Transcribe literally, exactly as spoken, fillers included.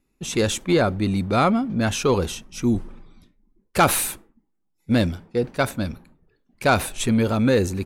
שישפיע בליבם מהשורש, שהוא כף מם, כן? כף מם. כף שמרמז